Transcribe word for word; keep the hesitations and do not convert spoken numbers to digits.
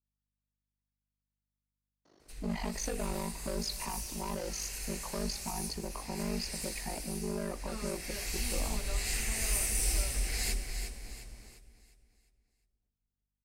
In hexagonal closed-path lattice, they correspond to the corners of the triangular orbicupula.